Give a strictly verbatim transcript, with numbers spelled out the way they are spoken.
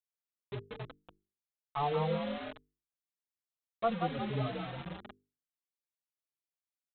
Ale bardzo